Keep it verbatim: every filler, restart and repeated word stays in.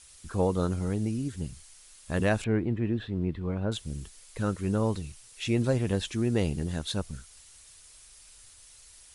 He called on her in the evening, and after introducing me to her husband, Count Rinaldi, she invited us to remain and have supper.